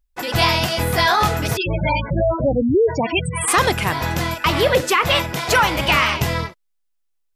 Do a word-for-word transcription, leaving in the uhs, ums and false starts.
Get a new jacket, summer camp. Are you a jacket? Join the gang!